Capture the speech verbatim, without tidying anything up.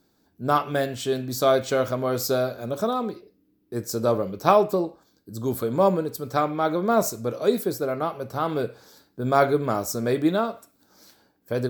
not mentioned besides Sher Chamorsa and a Chanami. It's a davar metaltel, it's gufay moment, it's metam magav masa. But oifis that are not metam b'magav masa, maybe not. Further